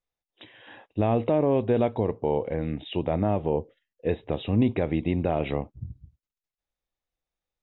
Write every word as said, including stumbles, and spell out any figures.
La altaro de la korpo en suda navo estas unika vidindaĵo.